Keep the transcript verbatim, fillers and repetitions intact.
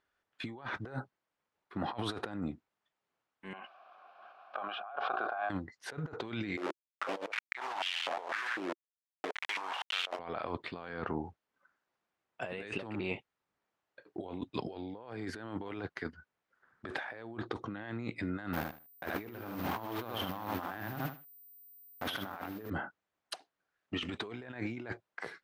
في واحدة في محافظة تانية. إمم. فمش عارفة تتعامل، تصدّق تقول لي إيه؟ على outlier و قالت لك لقيتهم إيه؟ وال والله زي ما باقول لك كده، بتحاول تقنعني إن أنا آجي لها المحافظة عشان أقعد معاها، عشان أعلّمها، مش بتقول لي أنا آجي لك.